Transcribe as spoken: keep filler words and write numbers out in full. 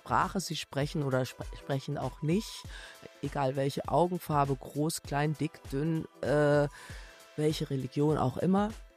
Sprache sie sprechen oder spre- sprechen auch nicht, egal welche Augenfarbe, groß, klein, dick, dünn, äh, welche Religion auch immer.